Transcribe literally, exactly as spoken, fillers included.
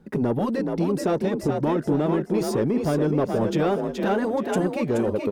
એક નવોદિત ટીમ સાથે ફૂટબોલ ટુર્નામેન્ટની સેમીફાઇનલમાં પહોંચ્યા ત્યારે હું ચોંકી ગયો હતો.